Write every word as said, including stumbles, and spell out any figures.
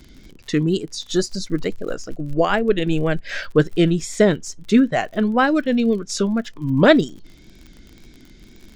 To me, it's just as ridiculous. Like, why would anyone with any sense do that? And why would anyone with so much money